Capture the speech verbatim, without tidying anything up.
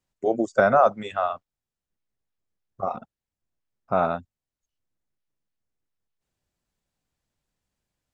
वो पूछता है ना आदमी, हाँ। हाँ। हाँ।